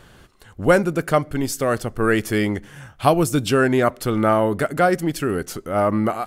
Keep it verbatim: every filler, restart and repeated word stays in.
When did the company start operating? How was the journey up till now? Gu- guide me through it. Um,